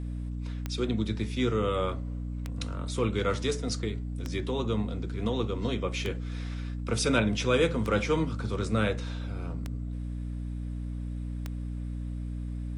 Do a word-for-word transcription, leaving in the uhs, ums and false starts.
Сегодня будет эфир с Ольгой Рождественской, с диетологом, эндокринологом, ну и вообще профессиональным человеком, врачом, который знает